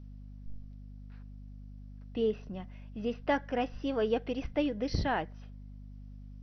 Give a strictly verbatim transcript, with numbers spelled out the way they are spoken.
Песня «Здесь так красиво, я перестаю дышать».